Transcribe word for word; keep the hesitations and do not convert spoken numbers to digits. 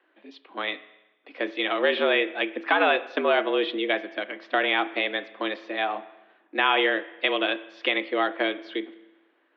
at this point? Because, you know, originally, like, it's kind of a similar evolution you guys have took, like starting out payments, point of sale. Now you're able to scan a Q R code, sweep